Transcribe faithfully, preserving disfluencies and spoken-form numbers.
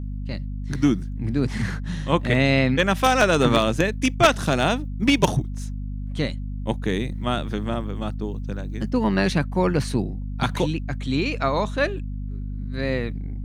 כן. גדוד. גדוד. אוקיי. ונפל על הדבר הזה, טיפת חלב מבחוץ. כן. אוקיי, מה, ומה, ומה הטור רוצה להגיד? הטור אומר שהכל אסור. הכלי, הכלי, האוכל, ו...